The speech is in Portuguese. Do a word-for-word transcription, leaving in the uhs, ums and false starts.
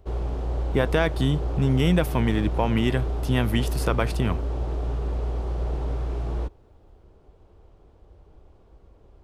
E até aqui, ninguém da família de Palmira tinha visto Sebastião.